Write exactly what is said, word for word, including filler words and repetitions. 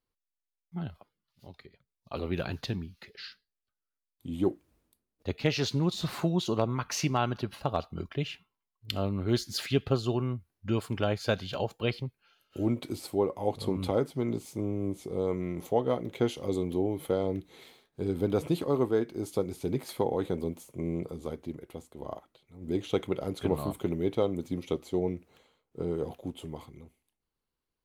Naja, okay. Also wieder ein Termin-Cache. Jo. Der Cache ist nur zu Fuß oder maximal mit dem Fahrrad möglich. Ähm, höchstens vier Personen dürfen gleichzeitig aufbrechen. Und ist wohl auch zum ähm, Teil zumindest ähm, Vorgarten-Cache. Also insofern, äh, wenn das nicht eure Welt ist, dann ist der nichts für euch. Ansonsten äh, seid dem etwas gewagt. Eine Wegstrecke mit eins Komma fünf genau. Kilometern, mit sieben Stationen, äh, auch gut zu machen. Ne?